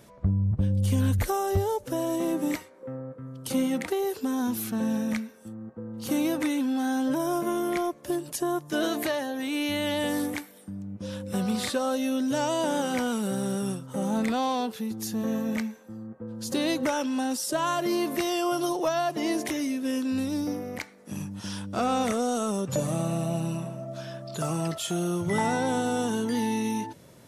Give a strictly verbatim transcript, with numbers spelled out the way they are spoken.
Can I call you baby? Can you be my friend? Can you be my lover up until the very end? Let me show you love, oh, no pretend. Stick by my side even when the world is giving in. Oh, don't, don't you worry.